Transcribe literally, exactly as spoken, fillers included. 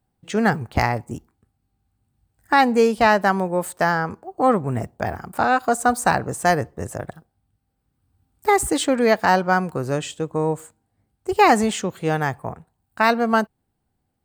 جونم کردی. خنده‌ای کردم و گفتم قربونت برم، فقط خواستم سر به سرت بذارم. دستش رو روی قلبم گذاشت و گفت دیگه از این شوخیا نکن. قلب من